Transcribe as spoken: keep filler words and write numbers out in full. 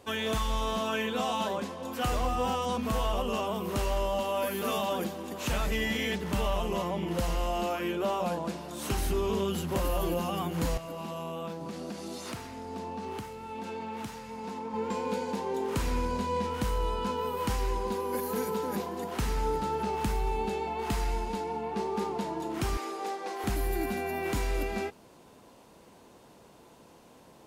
Lay lay cavan balam lay lay, şehit balam lay lay, susuz balam lay.